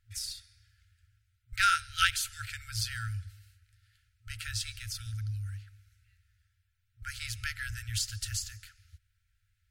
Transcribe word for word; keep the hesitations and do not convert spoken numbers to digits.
God likes working with zero because he gets all the glory. But he's bigger than your statistic.